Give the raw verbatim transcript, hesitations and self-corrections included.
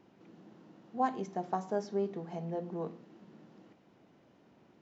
what is the fastest way to Hendon Road